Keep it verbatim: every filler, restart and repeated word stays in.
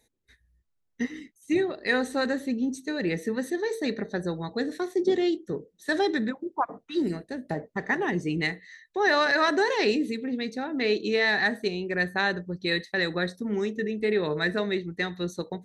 Se eu, eu sou da seguinte teoria: se você vai sair para fazer alguma coisa, faça direito. Você vai beber um copinho? Tá, tá de sacanagem, né? Pô, eu, eu adorei, simplesmente eu amei. E é assim, é engraçado porque eu te falei, eu gosto muito do interior, mas ao mesmo tempo eu sou